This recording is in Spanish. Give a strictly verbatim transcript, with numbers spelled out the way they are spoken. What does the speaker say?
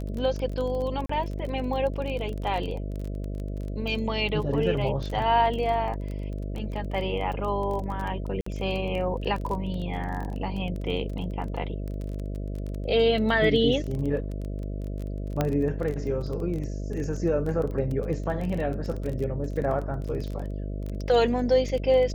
los que tú nombraste, me muero por ir a Italia. Me muero por Italia es ir a hermoso. Italia. Me encantaría ir a Roma, al Coliseo, la comida, la gente, me encantaría. Eh, Sí, sí, Madrid, sí, mira, Madrid es precioso. Uy, es- esa ciudad me sorprendió. España en general me sorprendió, no me esperaba tanto de España. todo el mundo dice que